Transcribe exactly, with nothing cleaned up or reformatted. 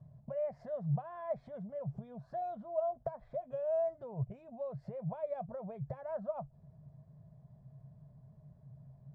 Preços baixos, meu filho. São João tá chegando e você vai aproveitar as ofertas.